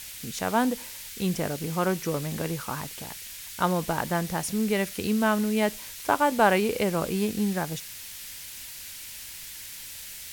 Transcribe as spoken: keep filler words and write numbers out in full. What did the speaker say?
میشوند، این تراپی ها را جرم‌انگاری خواهد کرد. اما بعداً تصمیم گرفت که این ممنوعیت فقط برای ارائه این روش